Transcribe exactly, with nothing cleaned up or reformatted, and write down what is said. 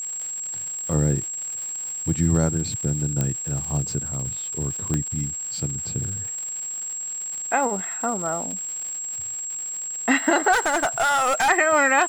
All right. Would you rather spend the night in a haunted house or a creepy cemetery? Oh, hell no. Oh, I don't know.